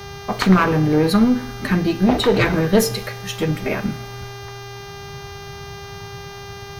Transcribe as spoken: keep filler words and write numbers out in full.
optimalen Lösung kann die Güte der Heuristik bestimmt werden.